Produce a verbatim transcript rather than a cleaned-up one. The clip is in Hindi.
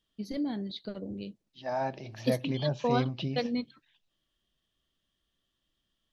चीजें मैनेज करूंगी। यार एग्जैक्टली exactly ना, सेम चीज। करने